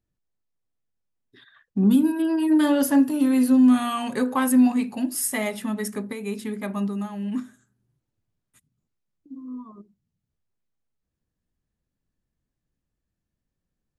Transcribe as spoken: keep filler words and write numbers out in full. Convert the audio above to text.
Menina, você não tem juízo, não. Eu quase morri com sete, uma vez que eu peguei, tive que abandonar uma. Hum.